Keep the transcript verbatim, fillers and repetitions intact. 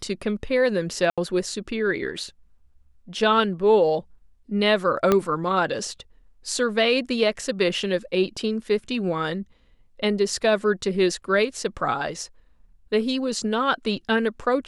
to compare themselves with superiors. John Bull, never over-modest, surveyed the exhibition of eighteen fifty-one and discovered to his great surprise that he was not the unapproachable